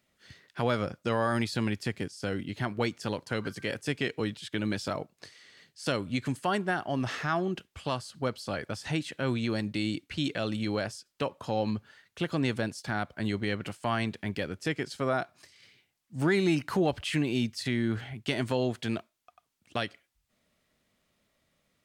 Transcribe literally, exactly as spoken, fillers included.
However, there are only so many tickets, so you can't wait till October to get a ticket or you're just going to miss out. So you can find that on the Hound Plus website. That's H O U N D P L U S dot com. Click on the events tab and you'll be able to find and get the tickets for that. Really cool opportunity to get involved and like